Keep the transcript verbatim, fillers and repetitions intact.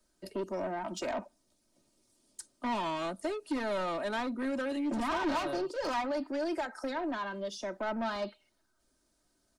people around you. Aw, thank you. And I agree with everything you just said. Yeah, no, thank you. I like really got clear on that on this trip where I'm like,